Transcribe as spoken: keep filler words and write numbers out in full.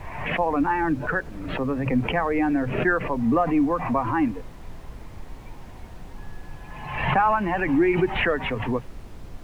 called an Iron Curtain, so that they can carry on their fearful, bloody work behind it. Stalin had agreed with Churchill to a